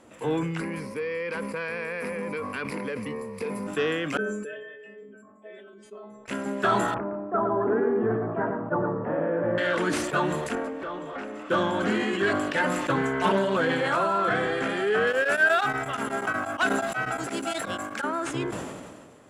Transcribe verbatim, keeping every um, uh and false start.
Au musée La Seine, un bout de la vie de c'est ma scène. Dans, dans le vieux castan, elle est roustan. Dans, dans le vieux castan, ohé, ohé. Vous y verrez dans une